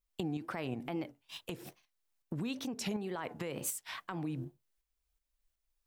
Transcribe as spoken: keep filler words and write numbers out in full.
in Ukraine. And if we continue like this and we